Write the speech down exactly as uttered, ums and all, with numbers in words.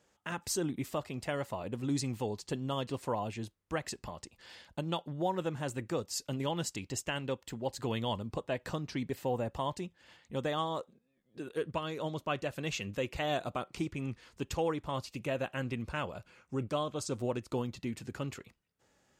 absolutely fucking terrified of losing votes to Nigel Farage's Brexit party. And not one of them has the guts and the honesty to stand up to what's going on and put their country before their party. You know, they are, by almost by definition, they care about keeping the Tory party together and in power, regardless of what it's going to do to the country.